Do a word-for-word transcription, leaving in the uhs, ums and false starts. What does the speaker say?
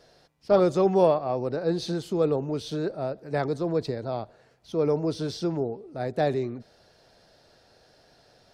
上个周末啊，我的恩师苏文龙牧师，呃，两个周末前哈、啊，苏文龙牧师师母来带领